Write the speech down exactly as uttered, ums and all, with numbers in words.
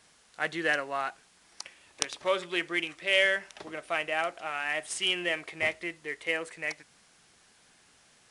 I do that a lot. They're supposedly a breeding pair. We're going to find out. Uh, I've seen them connected, their tails connected.